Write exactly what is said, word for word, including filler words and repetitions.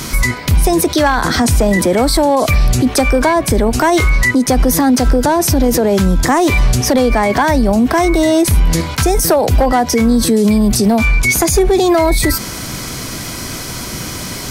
戦績ははっ戦ゼロ勝、いっ着がゼロ回、に着さん着がそれぞれに回、それ以外がよん回です。前走ごがつにじゅうににちの久しぶりの出走